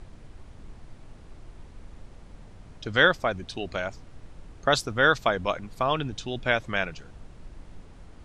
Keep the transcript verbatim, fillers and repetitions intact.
To verify the toolpath, press the Verify button found in the Toolpath Manager.